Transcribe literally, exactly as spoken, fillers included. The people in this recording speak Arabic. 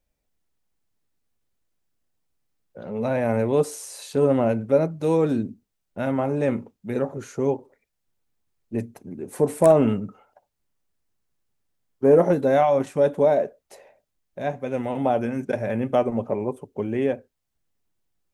والله يعني بص، الشغل مع البنات دول، انا معلم بيروحوا الشغل فور فن، بيروحوا يضيعوا شوية وقت، اه بدل ما هم قاعدين زهقانين بعد ما خلصوا الكلية.